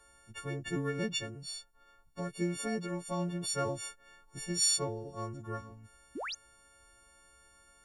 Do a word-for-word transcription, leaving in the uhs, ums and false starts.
between two religions, but King Phaedo found himself with his soul on the ground.